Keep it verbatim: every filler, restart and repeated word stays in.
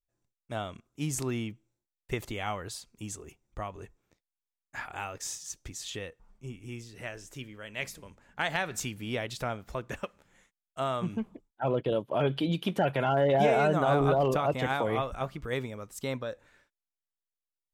Um, easily fifty hours, easily, probably. Alex is a piece of shit. He he has a T V right next to him. I have a T V. I just don't have it plugged up. Um, I'll look it up. I'll, you keep talking. I, yeah, I, yeah, no, I'll, I'll, I'll, talking. I'll check for you. I'll, I'll keep raving about this game, but